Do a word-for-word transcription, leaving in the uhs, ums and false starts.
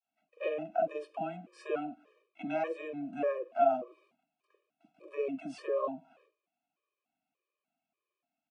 And at this point, so imagine that um, they can still